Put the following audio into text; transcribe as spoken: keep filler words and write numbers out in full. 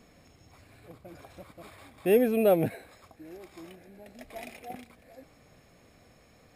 Benim yüzümden mi? Yok, benim yüzümden değil. Ben, ben...